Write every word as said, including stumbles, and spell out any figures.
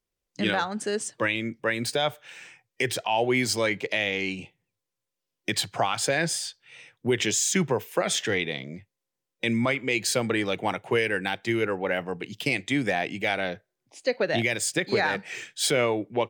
imbalances, know, brain brain stuff. It's always like a, it's a process, which is super frustrating and might make somebody like want to quit or not do it or whatever, but you can't do that. You got to stick with it. You got to stick with yeah. it. So what